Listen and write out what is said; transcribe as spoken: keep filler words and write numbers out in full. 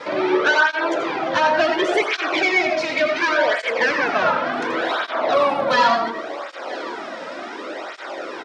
Um, uh, but this is compared to your powers in Emerald. Oh, well.